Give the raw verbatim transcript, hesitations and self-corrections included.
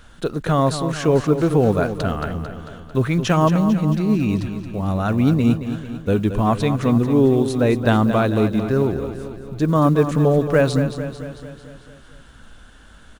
at the castle shortly before that time, looking charming indeed, while Irene, though departing from the rules laid down by Lady Dilworth, demanded from all present,